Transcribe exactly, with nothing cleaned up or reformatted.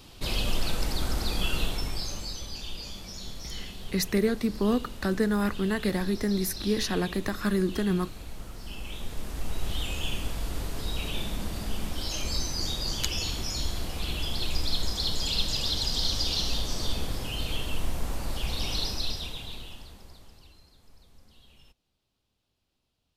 Estereotipook kalte nabarmenak eragiten dizkie salaketa jarri duten emakumeei.